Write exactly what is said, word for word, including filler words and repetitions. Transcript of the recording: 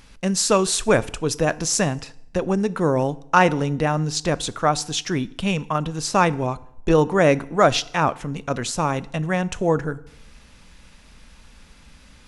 And so swift was that descent that when the girl, idling down the steps across the street, came onto the sidewalk, Bill Gregg rushed out from the other side and ran toward her.